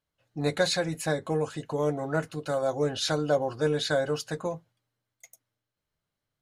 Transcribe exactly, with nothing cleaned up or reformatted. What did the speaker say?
Nekazaritza ekologikoan onartuta dagoen salda bordelesa erosteko?